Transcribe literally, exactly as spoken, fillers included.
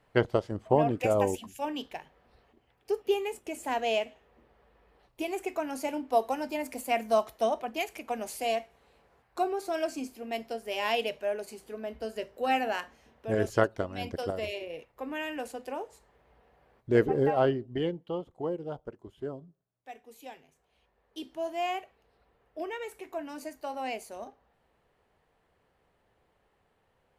Orquesta una sinfónica orquesta o... sinfónica. Tú tienes que saber, tienes que conocer un poco, no tienes que ser doctor, pero tienes que conocer cómo son los instrumentos de aire, pero los instrumentos de cuerda, pero los Exactamente, instrumentos claro. de... ¿Cómo eran los otros? De- Me eh, falta hay vientos, cuerdas, percusión. percusiones. Y poder, una vez que conoces todo eso,